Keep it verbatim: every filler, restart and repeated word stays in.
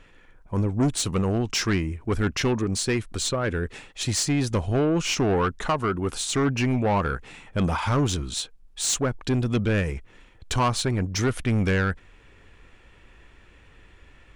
On the roots of an old tree, with her children safe beside her, she sees the whole shore covered with surging water, and the houses swept into the bay, tossing and drifting there